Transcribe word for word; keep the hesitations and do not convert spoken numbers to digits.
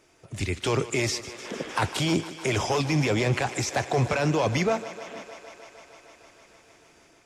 Director, es aquí el holding de Avianca está comprando a Viva.